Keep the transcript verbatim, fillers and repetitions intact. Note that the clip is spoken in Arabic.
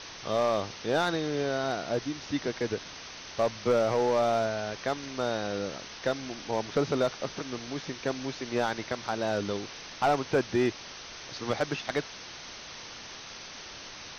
اه يعني قديم سيكا كده. طب هو كم كم هو مسلسل اكتر من موسم؟ كم موسم يعني؟ كم حلقة؟ لو حلقة مدتها قد ايه؟ اصل ما بحبش حاجات